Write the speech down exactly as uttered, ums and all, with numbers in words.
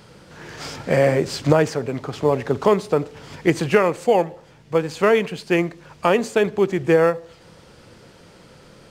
Uh, it's nicer than cosmological constant. It's a general form, but it's very interesting. Einstein put it there.